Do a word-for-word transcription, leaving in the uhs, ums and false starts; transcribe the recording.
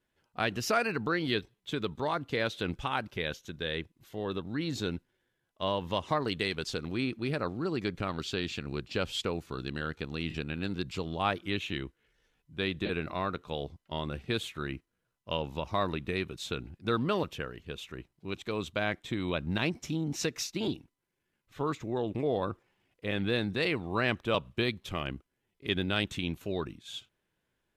I decided to bring you to the broadcast and podcast today for the reason of uh, Harley-Davidson. We we had a really good conversation with Jeff Stouffer, the American Legion, and in the July issue, they did an article on the history of uh, Harley-Davidson, their military history, which goes back to uh, nineteen sixteen, First World War, and then they ramped up big time in the nineteen forties.